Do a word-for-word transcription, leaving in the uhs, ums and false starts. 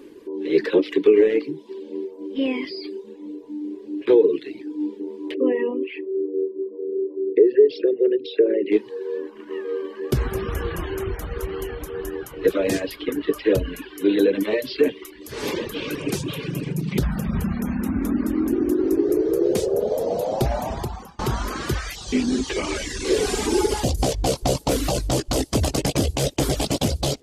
Are you comfortable, Reagan? Yes. How old are you? Twelve. Is there someone inside you? If I ask him to tell me, will you let him answer? In time.